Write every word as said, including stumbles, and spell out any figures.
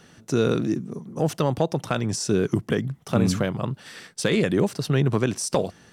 Ofta man pratar om träningsupplägg, träningsscheman, mm. så är det ju ofta som du är inne på väldigt stat.